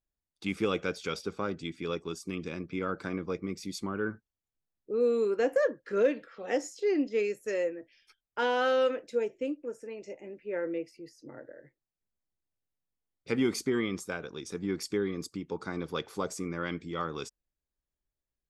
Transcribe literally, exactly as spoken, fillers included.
Do you feel like that's justified? Do you feel like listening to N P R kind of like makes you smarter? Ooh, that's a good question, Jason. Um, do I think listening to N P R makes you smarter? Have you experienced that at least? Have you experienced people kind of like flexing their N P R list?